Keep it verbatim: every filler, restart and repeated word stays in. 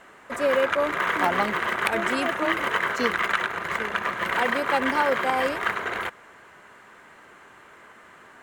चेहरे को, पलंग, और जीभ को, जीभ, और जो कंधा होता है ये